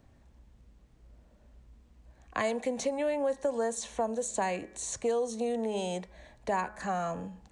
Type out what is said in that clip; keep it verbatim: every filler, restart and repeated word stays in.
I am continuing with the list from the site skills you need dot com.